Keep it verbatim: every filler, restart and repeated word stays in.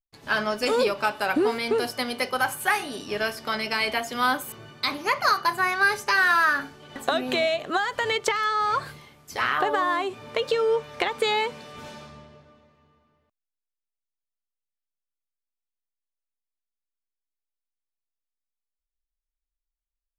あのぜひよかったらコメントしてみてください。よろしくお願いいたします。ありがとうございました。オッケー、またね、チャオ。チャオ。バイバイ。Thank you。Grazie。